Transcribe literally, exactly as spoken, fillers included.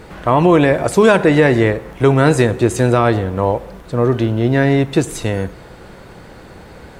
ဒါမှမဟုတ်လည်းအစိုးရတရက်ရဲ့လုပ်ငန်းစဉ်အဖြစ်စဉ်းစားရင်တော့ကျွန်တော်တို့ဒီငြိမ်းချမ်းရေးဖြစ်စဉ်